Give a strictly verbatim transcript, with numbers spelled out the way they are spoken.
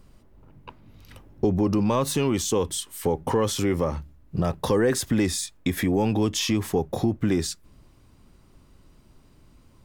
Obudu Mountain Resort for Cross River na correct place if you wan go chill for cool place